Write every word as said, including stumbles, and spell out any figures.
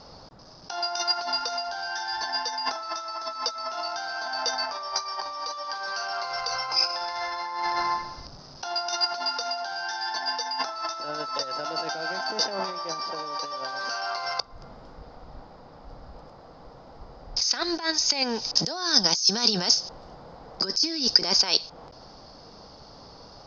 さんばん線ドアが閉まります。ご注意ください。